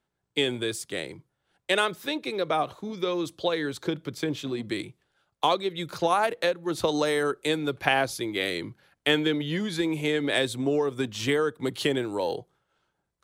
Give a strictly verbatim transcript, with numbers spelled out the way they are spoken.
in this game. And I'm thinking about who those players could potentially be. I'll give you Clyde Edwards-Helaire in the passing game and them using him as more of the Jerick McKinnon role.